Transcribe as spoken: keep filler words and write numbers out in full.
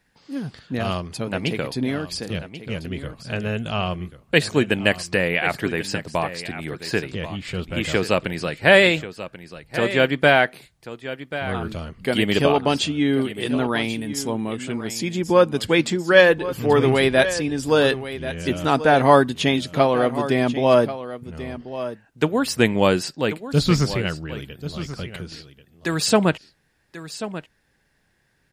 Yeah, yeah. Um, so they Namiko. take it to New York City. Um, yeah, yeah, Namiko. And then um, basically the next day um, after they've the sent the box to New York City, yeah, he shows back. He shows up and he's like, "Hey, he shows up and he's like, hey, told you I'd be back. Told you I'd be back. I'm time. gonna Give kill a bunch of you in the rain in slow motion with C G blood that's way too red for the way that scene is lit. It's not that hard to change the color of the damn blood. The worst thing was like this was the scene I really didn't like. This was the scene I really didn't like. There was so much. There was so much.